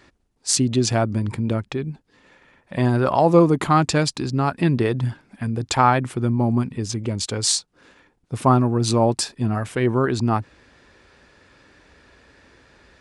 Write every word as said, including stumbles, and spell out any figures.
Sieges have been conducted, and although the contest is not ended and the tide for the moment is against us, the final result in our favor is not